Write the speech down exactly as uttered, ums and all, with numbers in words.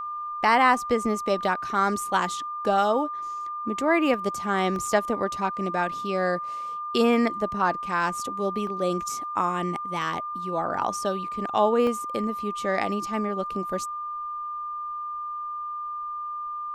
badassbusinessbabe.com slash go. Majority of the time, stuff that we're talking about here in the podcast will be linked on that U R L. So you can always, in the future, anytime you're looking for